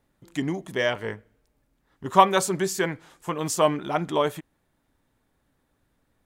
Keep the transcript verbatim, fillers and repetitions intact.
genug wäre. Wir kommen das so ein bisschen von unserem landläufigen